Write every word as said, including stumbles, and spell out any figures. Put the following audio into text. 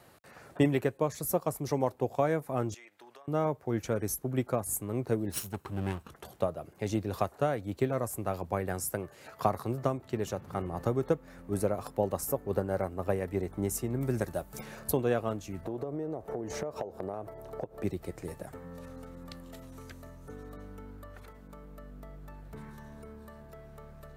Мемлекет басшысы Қасым-Жомарт Тоқаев Анджей Дуданы Польша Республикасының тәуелсіздік күнімен құттықтады. Жеделхатта екі ел арасындағы байланыстың қарқынды дамып келе жатқанын атап өтіп, өзара ықпалдастық одан әрі нығая беретініне сенім білдірді. Сондай-ақ Анджей Дуда мен Польша халқына құт береке тіледі.